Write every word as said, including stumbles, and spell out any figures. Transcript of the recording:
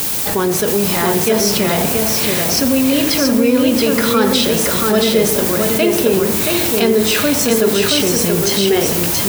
ones that we had yesterday. yesterday. So we need to so really need to be conscious really of what it is that we're thinking and the choices that we're choosing to make.